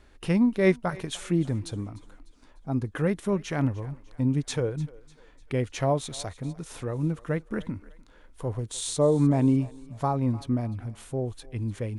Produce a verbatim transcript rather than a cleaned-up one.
king gave back its freedom to Monk, and the grateful general, in return, gave Charles the Second the throne of Great Britain, for which so many valiant men had fought in vain.